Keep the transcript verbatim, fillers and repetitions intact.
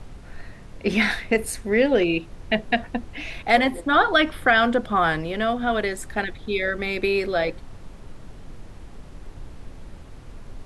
Yeah, it's really, and it's not like frowned upon. You know how it is kind of here, maybe like